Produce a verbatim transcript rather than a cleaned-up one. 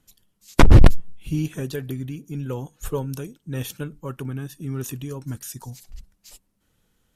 He has a degree in law from the National Autonomous University of Mexico.